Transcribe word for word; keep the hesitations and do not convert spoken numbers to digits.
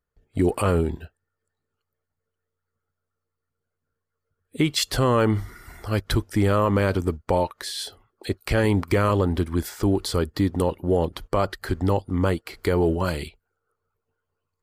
your own. Each time I took the arm out of the box, it came garlanded with thoughts I did not want, but could not make go away.